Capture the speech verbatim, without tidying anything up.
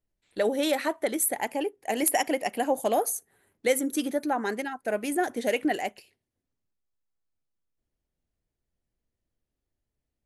لو هي حتى لسه أكلت لسه أكلت أكلها وخلاص، لازم تيجي تطلع من عندنا على الترابيزة تشاركنا الأكل.